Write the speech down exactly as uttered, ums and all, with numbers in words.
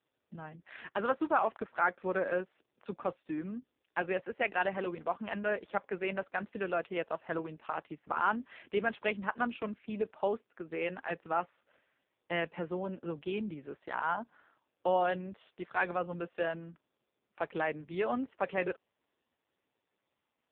Nein. Also was super oft gefragt wurde, ist zu Kostümen. Also jetzt ist ja gerade Halloween-Wochenende. Ich habe gesehen, dass ganz viele Leute jetzt auf Halloween-Partys waren. Dementsprechend hat man schon viele Posts gesehen, als was äh, Personen so gehen dieses Jahr. Und die Frage war so ein bisschen, verkleiden wir uns? Verkleidet